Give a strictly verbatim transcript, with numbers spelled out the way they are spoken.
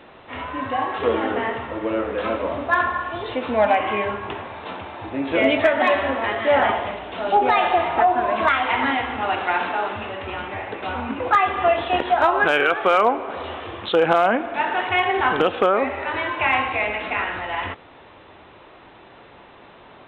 Or whatever they have on. She's more like you. You think so? Yeah, you cover this one. Yeah. Who likes this? Who likes? I might have smelled like Rocco when he was younger as well. Who likes for sure? Hey, Ethel. Say hi. Ethel. My name is Kijk naar de camera.